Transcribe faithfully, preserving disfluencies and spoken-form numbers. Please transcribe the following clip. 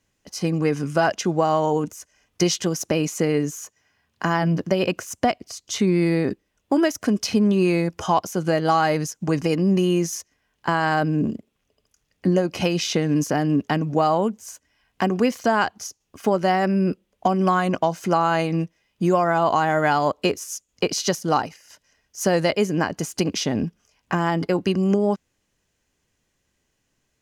with virtual worlds, digital spaces, and they expect to almost continue parts of their lives within these um, locations and, and worlds. And with that, for them, online, offline, U R L, I R L, it's it's just life. So there isn't that distinction. And it will be more